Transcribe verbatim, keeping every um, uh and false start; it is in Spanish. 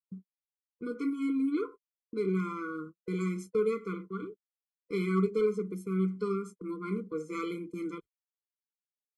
no tenía el hilo de la, de la historia tal cual. Eh, ahorita las empecé a ver todas como van y pues ya le entiendo